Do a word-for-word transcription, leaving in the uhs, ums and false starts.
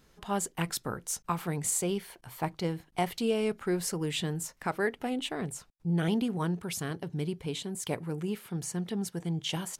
Pause experts offering safe, effective, F D A-approved solutions covered by insurance. ninety-one percent of M I D I patients get relief from symptoms within just